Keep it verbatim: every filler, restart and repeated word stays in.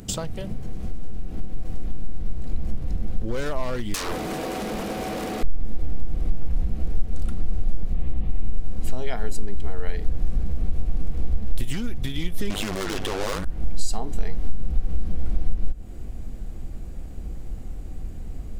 Second. Where are you? I feel like I heard something to my right. Did you did you think you heard a door? Something.